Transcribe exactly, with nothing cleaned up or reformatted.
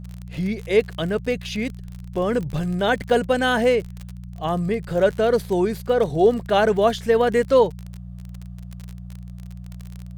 ही एक अनपेक्षित पण भन्नाट कल्पना आहे! आम्ही खरं तर सोयीस्कर होम कार वॉश सेवा देतो.